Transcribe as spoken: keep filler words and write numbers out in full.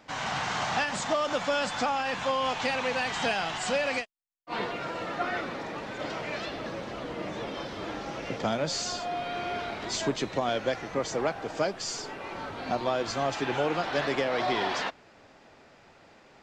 And scored the first tie for Canterbury Bankstown. See it again. Peponis. Switcher player back across the ruck to Folkes. Unloads nicely to Mortimer, then to Gary Hughes.